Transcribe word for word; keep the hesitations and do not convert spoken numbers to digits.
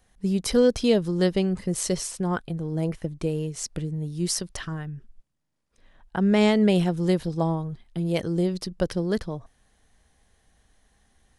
The utility of living consists not in the length of days, but in the use of time. A man may have lived long, and yet lived but a little.